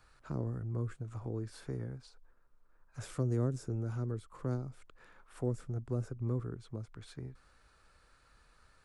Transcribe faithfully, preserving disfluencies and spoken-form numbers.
power and motion of the holy spheres. As from the artisan the hammer's craft, forth from the blessed motors must proceed.